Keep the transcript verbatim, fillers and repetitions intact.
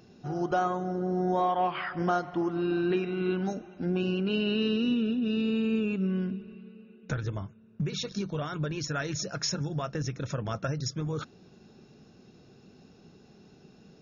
هدى ورحمة للمؤمنين। तर्जुमा, बेशक ये कुरान बनी इसराइल से अक्सर वो बातें जिक्र फरमाता है जिसमें वो